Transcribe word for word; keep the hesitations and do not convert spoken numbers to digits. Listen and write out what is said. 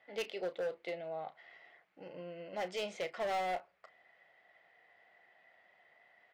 出来事っていうのは、うん、まあ人生変わ